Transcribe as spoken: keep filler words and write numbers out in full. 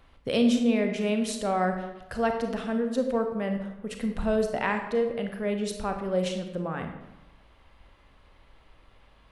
The engineer, James Starr, collected the hundreds of workmen which composed the active and courageous population of the mine.